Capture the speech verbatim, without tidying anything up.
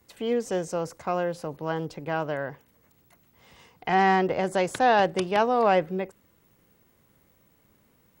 fuses, those colors will blend together. And as I said, the yellow I've mixed